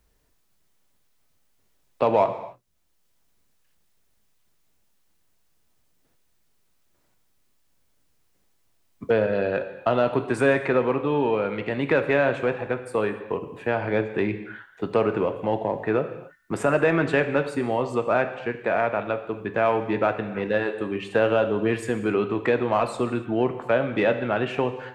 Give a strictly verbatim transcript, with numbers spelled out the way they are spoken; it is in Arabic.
طبعا. آه، انا كنت زيك كده برضو. آه، ميكانيكا فيها شويه حاجات سايد برضو، فيها حاجات ايه تضطر تبقى في موقع وكده. بس انا دايما شايف نفسي موظف قاعد في شركه، قاعد على اللابتوب بتاعه بيبعت الميلات وبيشتغل وبيرسم بالاوتوكاد ومعاه السوليد وورك، فاهم، بيقدم عليه الشغل.